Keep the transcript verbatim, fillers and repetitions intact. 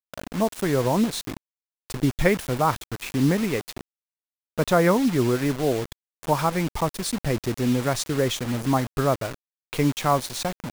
not for your honesty, to be paid for that which humiliated me, but I owe you a reward for having participated in the restoration of my brother, King Charles the Second.